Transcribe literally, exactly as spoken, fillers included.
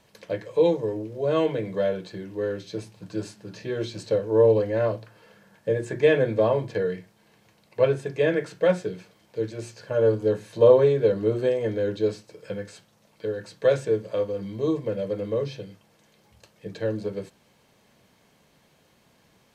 like overwhelming gratitude, where it's just the, just the tears just start rolling out, and it's again involuntary, but it's again expressive. They're just kind of, they're flowy, they're moving, and they're just an ex they're expressive of a movement, of an emotion, in terms of a